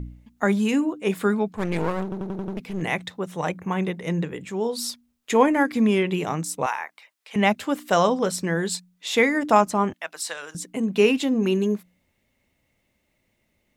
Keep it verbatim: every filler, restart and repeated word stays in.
Are you a frugalpreneur looking to connect with like-minded individuals? Join our community on Slack. Connect with fellow listeners, share your thoughts on episodes, engage in meaningful